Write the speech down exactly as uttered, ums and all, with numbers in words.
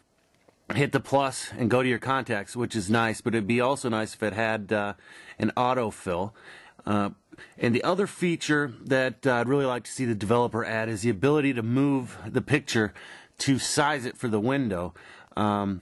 hit the plus and go to your contacts, which is nice, but it'd be also nice if it had uh, an autofill. Uh, and the other feature that uh, I'd really like to see the developer add is the ability to move the picture to size it for the window. Um,